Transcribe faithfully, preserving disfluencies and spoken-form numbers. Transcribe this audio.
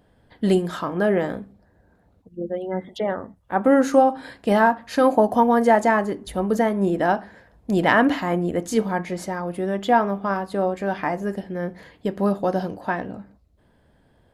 领航的人，我觉得应该是这样，而不是说给他生活框框架架全部在你的你的安排、你的计划之下。我觉得这样的话，就这个孩子可能也不会活得很快乐。